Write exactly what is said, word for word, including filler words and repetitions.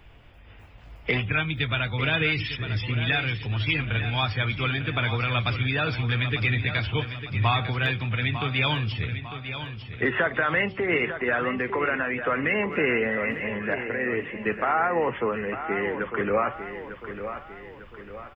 El trámite para cobrar es similar, como siempre, como hace habitualmente para cobrar la pasividad, simplemente que en este caso va a cobrar el complemento el día once. Exactamente, este, a donde cobran habitualmente, en, en las redes de pagos o en este, los que lo hacen, los que lo hacen, los que lo hacen.